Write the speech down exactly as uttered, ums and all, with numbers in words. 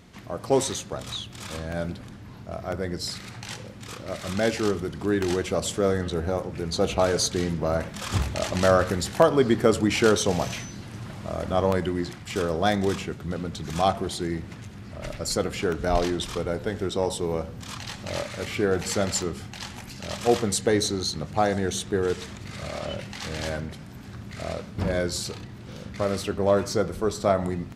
our closest friends. And uh, I think it's a measure of the degree to which Australians are held in such high esteem by uh, Americans, partly because we share so much. Uh, not only do we share a language, a commitment to democracy, uh, a set of shared values, but I think there's also a, uh, a shared sense of uh, open spaces and a pioneer spirit. Uh, and uh, as Prime Minister Gillard said the first time we